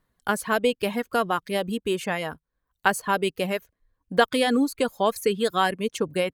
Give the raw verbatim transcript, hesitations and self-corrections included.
اصحابِ کہف کا واقعہ بھی پیش آیا اصحابِ کہف دقیانوس کے خوف سے ہی غار میں چھپ گئے ۔